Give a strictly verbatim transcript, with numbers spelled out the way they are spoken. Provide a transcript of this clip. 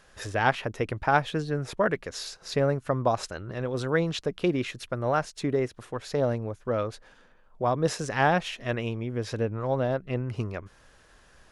Zash had taken passage in the Spartacus, sailing from Boston, and it was arranged that Katie should spend the last two days before sailing with Rose, while Missus Ashe and Amy visited an old aunt in Hingham.